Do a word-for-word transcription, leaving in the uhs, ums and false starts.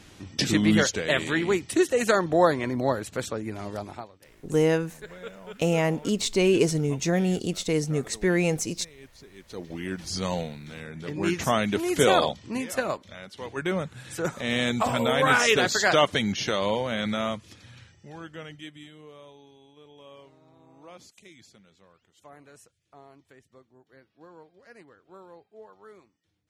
Tuesday. Should be here every week. Tuesdays aren't boring anymore, especially, you know, around the holidays. Live, and each day is a new journey. Each day is a new experience. Each it's, it's a weird zone there that it we're needs, trying to needs fill. Help. Needs yeah, help. That's what we're doing. So, and tonight oh, right, it's the stuffing show, and uh, we're going to give you a little uh, Russ Case and his orchestra. Find us on Facebook. We're at Rural, anywhere, Rural or Room.